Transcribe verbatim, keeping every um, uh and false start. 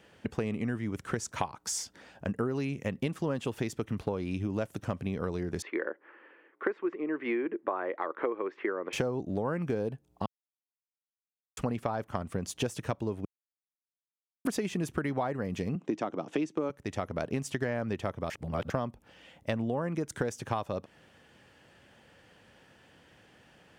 to play an interview with Chris Cox, an early and influential Facebook employee who left the company earlier this year. Chris was interviewed by our co-host here on the show, Lauren Goode, on the twenty-five conference just a couple of weeks. The conversation is pretty wide-ranging. They talk about Facebook, they talk about Instagram, they talk about Trump, and Lauren gets Chris to cough up.